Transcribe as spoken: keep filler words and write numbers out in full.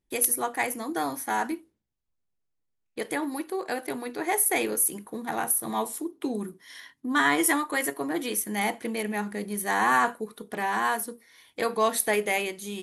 que esses locais não dão, sabe? Eu tenho muito, eu tenho muito receio, assim, com relação ao futuro. Mas é uma coisa, como eu disse, né? Primeiro me organizar a curto prazo. Eu gosto da ideia